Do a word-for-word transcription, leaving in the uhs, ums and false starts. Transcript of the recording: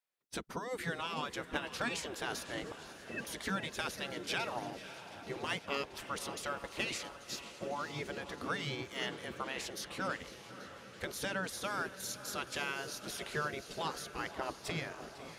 To prove your knowledge of penetration testing, security testing in general, you might opt for some certifications or even a degree in information security. Consider certs such as the Security Plus by CompTIA,